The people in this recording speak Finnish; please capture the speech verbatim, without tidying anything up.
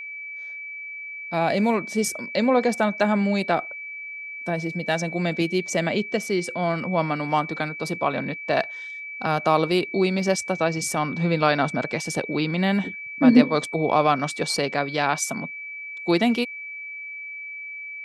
Uh, ei, mulla, siis, ei mulla oikeastaan ole tähän muita, tai siis mitään sen kummempia tipsejä. Mä itse siis olen huomannut, mä oon tykännyt tosi paljon nyt uh, talviuimisesta, tai siis se on hyvin lainausmerkeissä se uiminen. Mä en mm-hmm. tiedä, voiko puhua avannosta, jos se ei käy jäässä, mutta kuitenkin.